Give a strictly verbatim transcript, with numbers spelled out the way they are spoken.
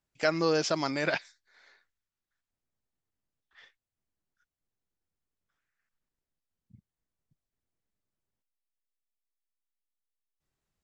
de esa manera.